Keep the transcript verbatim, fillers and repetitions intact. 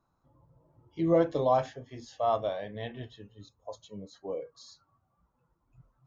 He wrote the life of his father and edited his posthumous works.